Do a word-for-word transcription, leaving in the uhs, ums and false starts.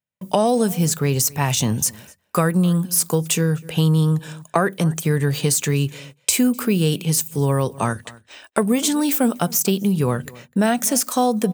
All of his greatest passions, gardening, sculpture, painting, art and theater history, to create his floral art. Originally from upstate New York, Max has called the